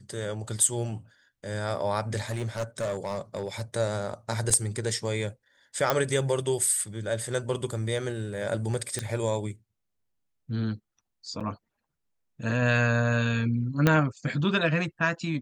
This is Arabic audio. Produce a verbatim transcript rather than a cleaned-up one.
ام كلثوم، آه، او عبد الحليم حتى، او ع- او حتى احدث من كده شويه. في عمرو دياب برضو في الالفينات برضو كان بيعمل آه، البومات كتير حلوه قوي. امم الصراحة، آه، انا في حدود الاغاني بتاعتي